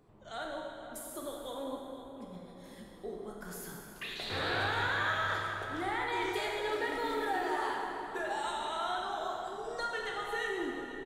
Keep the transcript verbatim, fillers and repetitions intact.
あのそのおバカさん。ああ何言ってんのかこら。あの舐めてません。